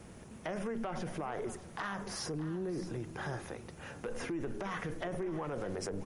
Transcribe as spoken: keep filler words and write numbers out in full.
Every butterfly is absolutely perfect, but through the back of every one of them is a